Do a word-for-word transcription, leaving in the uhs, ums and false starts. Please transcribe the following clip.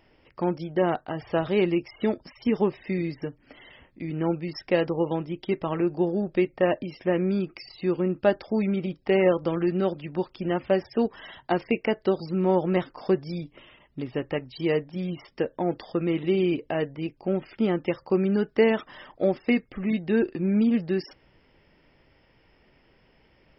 candidat à sa réélection, s'y refuse. Une embuscade revendiquée par le groupe État islamique sur une patrouille militaire dans le nord du Burkina Faso a fait quatorze morts mercredi. Les attaques djihadistes entremêlées à des conflits intercommunautaires ont fait plus de mille deux cents